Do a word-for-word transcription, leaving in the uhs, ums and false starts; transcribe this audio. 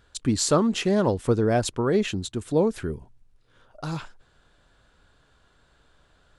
be some channel for their aspirations to flow through. Ah. Uh,